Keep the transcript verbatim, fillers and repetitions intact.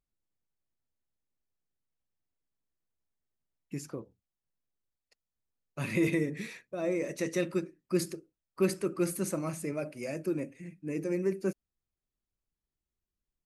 किसको? अरे भाई, अच्छा चल, कुछ कुछ तो कुछ तो कुछ तो समाज सेवा किया है तूने, नहीं तो इनमें तो।